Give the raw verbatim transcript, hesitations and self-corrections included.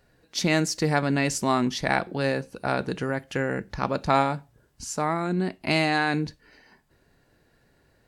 chance to have a nice long chat with uh, the director Tabata-san, and